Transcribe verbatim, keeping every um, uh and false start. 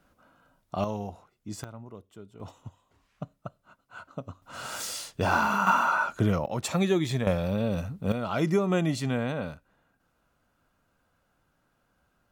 아우, 이 사람을 어쩌죠. 야, 그래요. 어, 창의적이시네. 네, 아이디어맨이시네.